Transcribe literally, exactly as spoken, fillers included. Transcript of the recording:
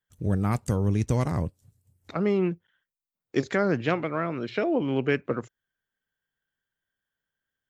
were not thoroughly thought out. I mean, it's kind of jumping around the show a little bit, but